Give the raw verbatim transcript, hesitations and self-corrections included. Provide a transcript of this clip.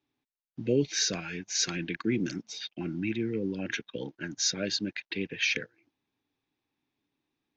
Both sides signed agreements on meteorological and seismic data sharing.